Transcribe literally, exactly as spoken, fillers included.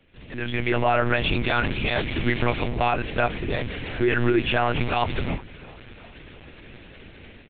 And there's going to be a lot of wrenching down at camp because we broke a lot of stuff today. We had a really challenging obstacle.